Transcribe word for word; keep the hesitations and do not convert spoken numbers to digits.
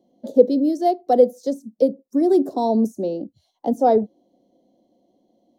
hippie music, but it's just, it really calms me. And so I